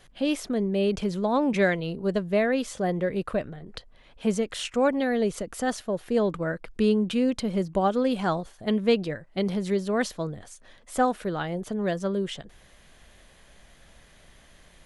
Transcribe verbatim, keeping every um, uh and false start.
Haseman made his long journey with a very slender equipment, his extraordinarily successful fieldwork being due to his bodily health and vigor and his resourcefulness, self-reliance, and resolution.